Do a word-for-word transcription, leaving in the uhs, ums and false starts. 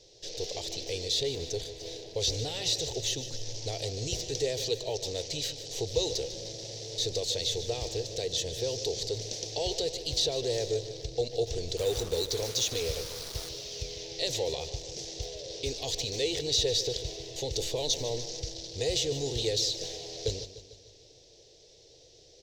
tot achttien eenenzeventig was naastig op zoek naar een niet bederfelijk alternatief voor boter, zodat zijn soldaten tijdens hun veldtochten altijd iets zouden hebben om op hun droge boterham te smeren. En voilà, in achttien negenenzestig vond de Fransman Maiger Mouriès een